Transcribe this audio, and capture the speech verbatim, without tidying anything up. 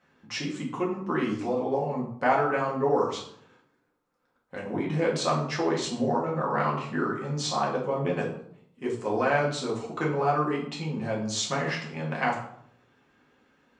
Chiefy couldn't breathe, let alone batter down doors. And we'd had some choice morning around here inside of a minute if the lads of Hook and Ladder eighteen hadn't smashed in after.